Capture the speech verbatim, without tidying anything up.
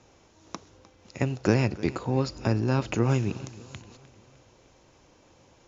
I'm glad because I love driving.